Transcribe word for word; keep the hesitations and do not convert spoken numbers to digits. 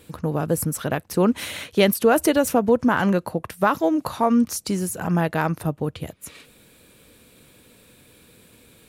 Nova Wissensredaktion. Jens, du hast dir das Verbot mal angeguckt. Warum kommt dieses Amalgamverbot jetzt?